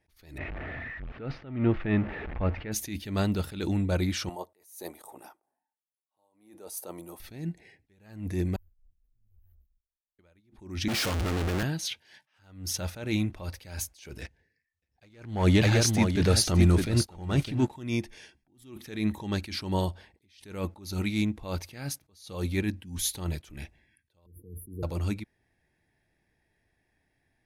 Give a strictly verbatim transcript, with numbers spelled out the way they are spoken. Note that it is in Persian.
داستامینوفن پادکستی که من داخل اون برای شما قصه میخونم. حامی داستامینوفن برند من برای پروژه شاهنامه به نثر همسفر این پادکست شده. اگر مایل هستید به داستامینوفن کمکی بکنید، بزرگترین کمک شما اشتراک گذاری این پادکست با سایر دوستانتونه. زبان‌های